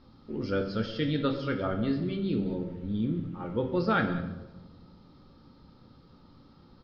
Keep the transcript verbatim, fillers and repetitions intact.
że coś się niedostrzegalnie zmieniło w nim albo poza nim.